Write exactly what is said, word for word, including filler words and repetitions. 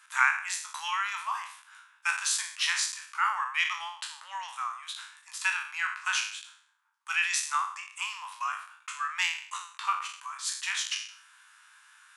That is the glory of life, that the suggestive power may belong to moral values instead of mere pleasures, but it is not the aim of life to remain untouched by suggestion.